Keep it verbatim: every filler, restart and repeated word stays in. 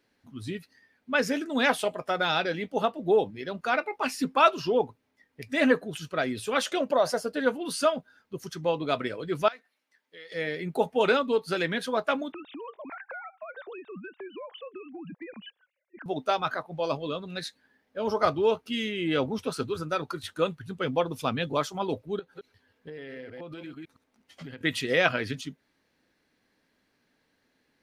inclusive, mas ele não é só para estar na área ali e empurrar para o gol. Ele é um cara para participar do jogo. Ele tem recursos para isso. Eu acho que é um processo até de evolução do futebol do Gabriel. Ele vai é, é, incorporando outros elementos, vai estar muito... voltar a marcar com bola rolando, mas é um jogador que alguns torcedores andaram criticando, pedindo para ir embora do Flamengo. Eu acho uma loucura. É, quando ele, de repente, erra, a gente...